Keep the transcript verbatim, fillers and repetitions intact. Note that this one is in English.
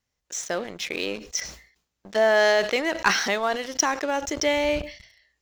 So intrigued. The thing that I wanted to talk about today